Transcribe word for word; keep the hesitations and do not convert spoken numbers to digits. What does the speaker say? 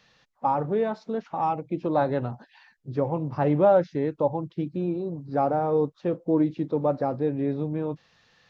পার হয়ে আসলে আর কিছু লাগে না। যখন ভাইবা আসে তখন ঠিকই যারা হচ্ছে পরিচিত বা যাদের রেজুমে